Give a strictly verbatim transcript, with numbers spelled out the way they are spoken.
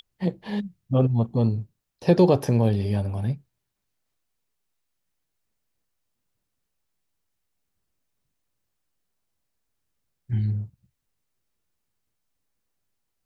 너는 어떤 태도 같은 걸 얘기하는 거네? 음,